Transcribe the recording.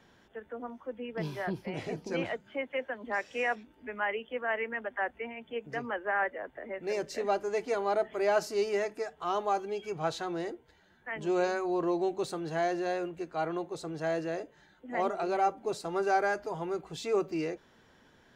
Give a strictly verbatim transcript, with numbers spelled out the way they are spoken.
फिर तो हम खुद ही बन जाते हैं। इतने अच्छे से समझा के अब बीमारी के बारे में बताते हैं कि एकदम मजा आ जाता है। नहीं, अच्छी बात है। देखिए, हमारा प्रयास यही है कि आम आदमी की भाषा में जो है वो रोगों को समझाया जाए, उनके कारणों को समझाया जाए, और अगर आपको समझ आ रहा है तो हमें खुशी होती है।